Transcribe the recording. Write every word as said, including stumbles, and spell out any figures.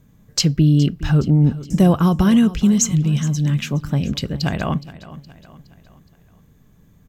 to be potent, though albino penis envy has an actual claim to the title.